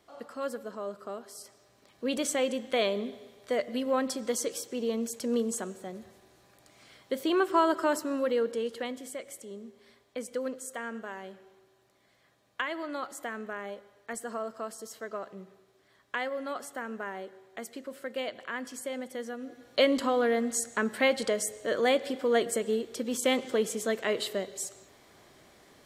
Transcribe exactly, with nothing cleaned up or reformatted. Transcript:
because of the Holocaust, we decided then that we wanted this experience to mean something. The theme of Holocaust Memorial Day twenty sixteen is Don't Stand By. I will not stand by as the Holocaust is forgotten. I will not stand by as people forget the anti-Semitism, intolerance and prejudice that led people like Ziggy to be sent places like Auschwitz.